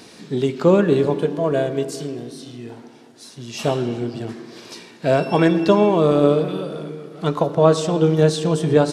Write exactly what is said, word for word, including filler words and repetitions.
l'école et éventuellement la médecine, si, si Charles le veut bien. Euh, en même temps, euh, incorporation, domination, subversion,